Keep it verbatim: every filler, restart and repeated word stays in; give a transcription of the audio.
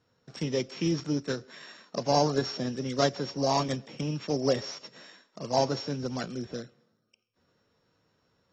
They accuse Luther of all of his sins, and he writes this long and painful list of all the sins of Martin Luther.